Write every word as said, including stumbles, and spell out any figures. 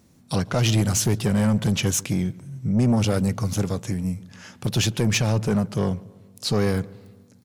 ale každý na světě, nejenom ten český, mimořádně konzervativní, protože to jim šáháte na to, co je